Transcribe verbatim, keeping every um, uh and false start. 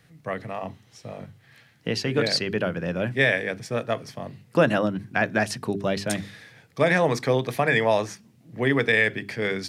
broken arm. So yeah, so you got yeah. to see a bit over there though. Yeah, yeah, so that, that was fun. Glen Helen, that, that's a cool place, eh? Glen Helen was cool. The funny thing was, we were there because